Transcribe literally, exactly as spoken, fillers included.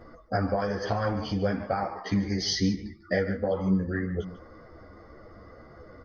And by the time he went back to his seat, everybody in the room was